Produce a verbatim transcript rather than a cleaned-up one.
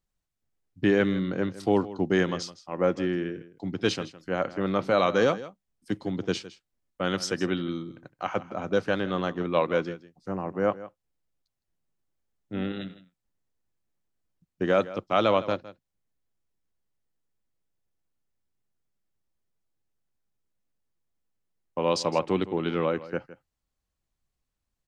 بي ام ام أربعة كوبيه مثلا. العربيه دي كومبيتيشن، فيها في منها فئه العاديه في كومبيتيشن، فانا نفسي اجيب ال... احد اهدافي يعني ان انا اجيب العربيه دي. فعلا عربيه امم بجد. طب تعالى ابعتها لي. خلاص ابعتهولك وقولي لي رايك فيها.